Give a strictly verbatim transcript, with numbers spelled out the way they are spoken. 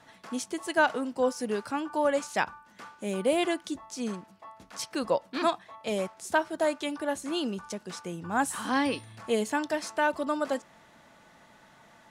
西鉄が運行する観光列車、えー、レールキッチン筑後の、うんえー、スタッフ体験クラスに密着しています、はいえー、参加した子どもたち